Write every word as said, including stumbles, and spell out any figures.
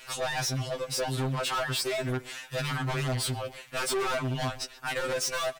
class and hold themselves to a much higher standard than everybody else would. That's what I want. I know that's not